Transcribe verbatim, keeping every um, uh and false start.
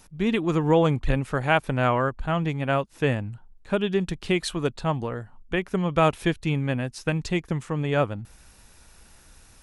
Beat it with a rolling pin for half an hour, pounding it out thin. Cut it into cakes with a tumbler. Bake them about fifteen minutes, then take them from the oven.